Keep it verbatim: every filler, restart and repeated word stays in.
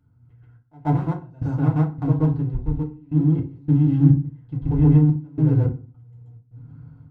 Enfin, sa race apporte des produits unis et solides qui proviennent de la